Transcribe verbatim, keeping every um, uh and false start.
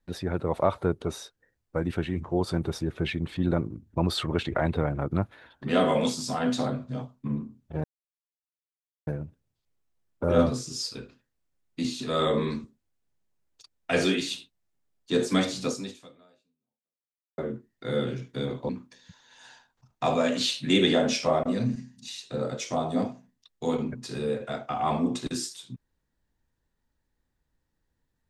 dass sie halt darauf achtet, dass, weil die verschieden groß sind, dass sie verschieden viel dann, man muss es schon richtig einteilen halt, ne? Ja, man muss es einteilen, ja. Hm. Ja, ja. Ja, Äh, das ist, äh, ich, ähm, also ich, jetzt möchte ich das nicht vergleichen, äh, äh, um- aber ich lebe ja in Spanien, ich, äh, als Spanier, und äh, Armut ist